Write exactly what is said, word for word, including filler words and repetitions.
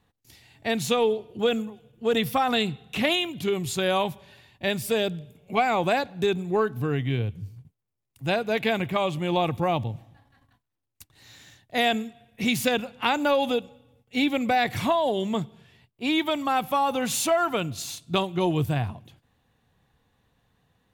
And so when, when he finally came to himself and said, wow, that didn't work very good, that, that kind of caused me a lot of problem. And he said, I know that even back home, even my father's servants don't go without.